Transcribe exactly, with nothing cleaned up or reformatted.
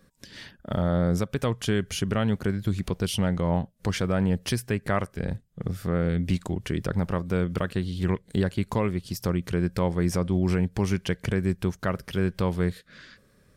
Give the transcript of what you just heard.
Zapytał, czy przy braniu kredytu hipotecznego posiadanie czystej karty w biku, czyli tak naprawdę brak jakiej, jakiejkolwiek historii kredytowej, zadłużeń, pożyczek, kredytów, kart kredytowych,